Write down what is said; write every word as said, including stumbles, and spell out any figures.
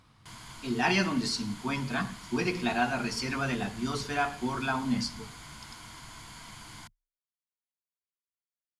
El área donde se encuentra fue declarada Reserva de la Biosfera por la UNESCO.